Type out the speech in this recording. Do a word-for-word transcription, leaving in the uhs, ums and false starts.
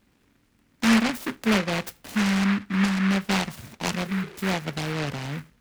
Arall i glywed cân mam y ferch ar y radio fyddai orau.